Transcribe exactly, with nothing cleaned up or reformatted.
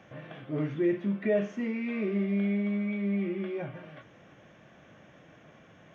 Je vais tout casser.